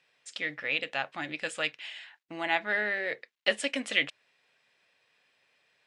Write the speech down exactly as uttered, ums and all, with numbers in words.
You're great at that point because like whenever it's like considered